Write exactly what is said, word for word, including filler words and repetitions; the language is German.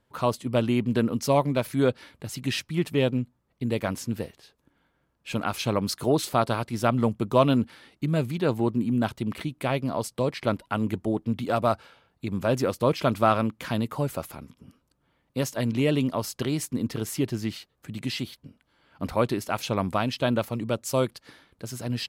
Holocaust-Überlebenden und sorgen dafür, dass sie gespielt werden in der ganzen Welt. Schon Avschaloms Großvater hat die Sammlung begonnen. Immer wieder wurden ihm nach dem Krieg Geigen aus Deutschland angeboten, die aber, eben weil sie aus Deutschland waren, keine Käufer fanden. Erst ein Lehrling aus Dresden interessierte sich für die Geschichten. Und heute ist Avschalom Weinstein davon überzeugt, dass es eine